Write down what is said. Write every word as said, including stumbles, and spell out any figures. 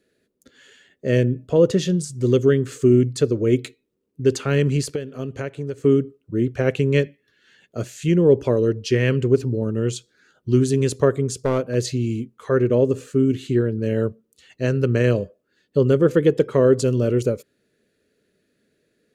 And politicians delivering food to the wake, the time he spent unpacking the food, repacking it, a funeral parlor jammed with mourners, losing his parking spot as he carted all the food here and there, and the mail. He'll never forget the cards and letters that